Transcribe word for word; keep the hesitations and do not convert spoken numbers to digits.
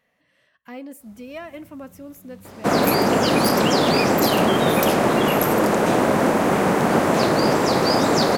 Eines der Informationsnetzwerke.